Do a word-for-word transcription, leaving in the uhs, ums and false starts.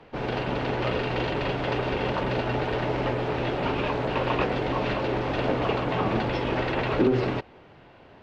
Listen.